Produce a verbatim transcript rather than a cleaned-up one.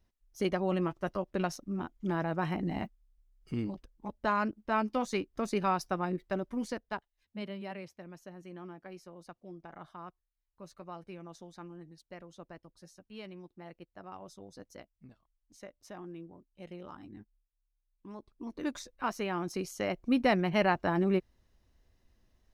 siitä huolimatta, että oppilasmäärä vähenee. Hmm. Mutta mut tämä on, tää on tosi, tosi haastava yhtälö. Plus, että meidän järjestelmässähän siinä on aika iso osa kuntarahaa, koska valtionosuus on esimerkiksi perusopetuksessa pieni, mutta merkittävä osuus, että se, no. se, se on niin kuin erilainen. Mutta mut yksi asia on siis se, että miten me herätään yli